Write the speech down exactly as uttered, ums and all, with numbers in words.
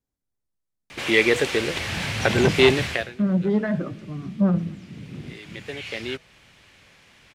පියගැට පෙළ හදලා තියෙන පැරණි මෙතන කැණි